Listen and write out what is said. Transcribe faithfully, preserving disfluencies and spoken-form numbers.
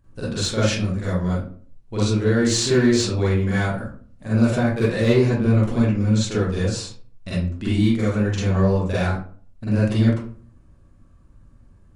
the discussion of the government was a very serious and weighty matter, and the fact that A had been appointed minister of this, and B governor general of that, and that the